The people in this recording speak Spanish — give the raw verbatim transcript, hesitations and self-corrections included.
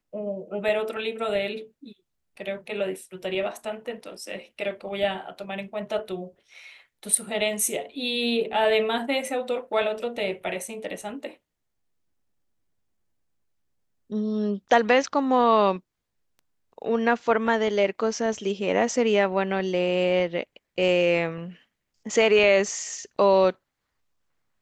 o, o ver otro libro de él y creo que lo disfrutaría bastante, entonces creo que voy a, a tomar en cuenta tu, tu sugerencia. Y además de ese autor, ¿cuál otro te parece interesante? Mm, tal vez como una forma de leer cosas ligeras sería bueno leer em, series o